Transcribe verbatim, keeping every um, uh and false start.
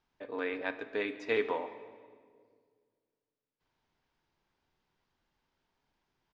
at the big table.